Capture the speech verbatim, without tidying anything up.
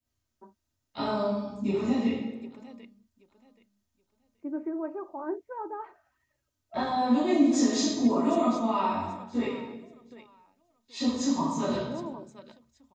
嗯，也不太对。这个水果是黄色的。呃，如果你指的是果肉的话，对，是是黄色的。